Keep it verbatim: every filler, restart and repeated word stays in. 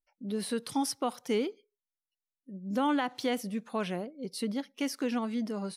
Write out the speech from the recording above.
de se transporter dans la pièce du projet et de se dire qu'est-ce que j'ai envie de, re-